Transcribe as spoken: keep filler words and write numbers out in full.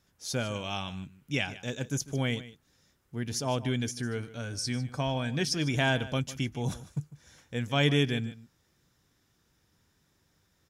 So, um, yeah, at, at this point, we're just all doing this through a, a Zoom call. And initially, we had a bunch of people invited, and